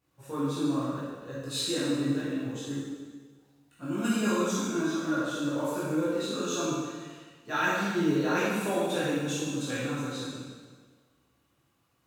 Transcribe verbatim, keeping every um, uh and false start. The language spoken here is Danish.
for ligesom at, at, at der sker nogle ændringer i vores liv. Og nogle af de her undskyldninger, som jeg, som jeg ofte hører, det er sådan noget som, jeg er ikke, jeg er ikke i form til at have en personlig træner, for eksempel.